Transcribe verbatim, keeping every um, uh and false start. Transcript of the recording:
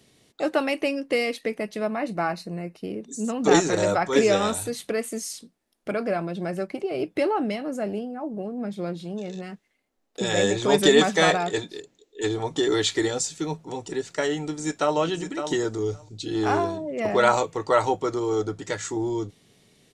Eu também tenho que ter a expectativa mais baixa, né? Que não dá Pois para é, levar pois é. crianças para esses programas, mas eu queria ir pelo menos ali em algumas lojinhas, né? Que É, vendem eles vão coisas querer mais ficar. baratas. ele- Eles vão querer, as crianças ficam- vão querer ficar indo visitar a loja de brinquedo, de Ai, ai. procurar, procurar roupa do, do Pikachu,